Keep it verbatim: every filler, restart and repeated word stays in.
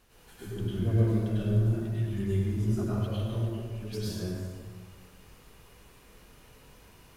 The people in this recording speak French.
de Wellington et d'une église importante du diocèse.